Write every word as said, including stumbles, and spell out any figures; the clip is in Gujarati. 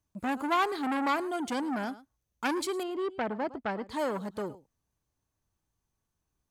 ભગવાન હનુમાનનો જન્મ અંજનેરી પર્વત પર થયો હતો.